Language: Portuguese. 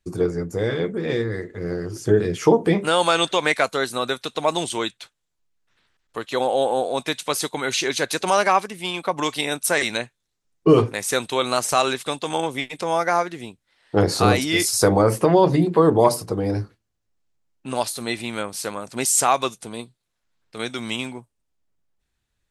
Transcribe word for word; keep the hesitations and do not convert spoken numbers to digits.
O trezentos é, é, é, cer- é chopp, hein? Não, mas eu não tomei quatorze, não. Eu devo ter tomado uns oito. Porque on- on- ontem, tipo assim, eu, come- eu che- eu já tinha tomado uma garrafa de vinho com a Brooklyn antes de sair, né? Ah, Né, sentou ali na sala, ele ficando tomando um vinho e tomou uma garrafa de vinho. essa, essa Aí, semana você tomou vinho por bosta também, né? nossa, tomei vinho mesmo essa semana. Tomei sábado também. Tomei domingo.